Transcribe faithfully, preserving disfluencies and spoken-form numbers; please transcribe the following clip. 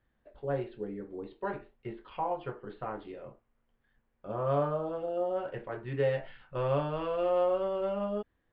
place where your voice breaks. It's called your presagio. Uh, if I do that, uh,